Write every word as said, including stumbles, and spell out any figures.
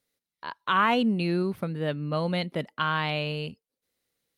I knew from the moment that I